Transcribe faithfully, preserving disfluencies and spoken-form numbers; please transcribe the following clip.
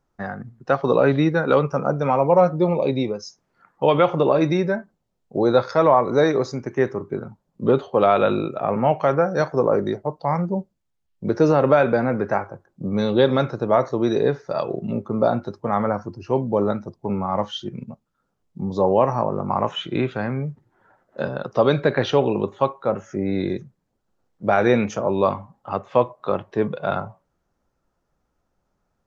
يعني بتاخد الاي دي ده، لو انت مقدم على بره هتديهم الاي دي بس. هو بياخد الاي دي ده ويدخله على زي اوثنتيكيتور كده، بيدخل على ال- على الموقع ده، ياخد الاي دي يحطه عنده. بتظهر بقى البيانات بتاعتك من غير ما انت تبعت له بي دي اف، او ممكن بقى انت تكون عاملها فوتوشوب، ولا انت تكون معرفش مزورها، ولا معرفش ايه، فاهمني؟ آه، طب انت كشغل بتفكر في بعدين ان شاء الله هتفكر تبقى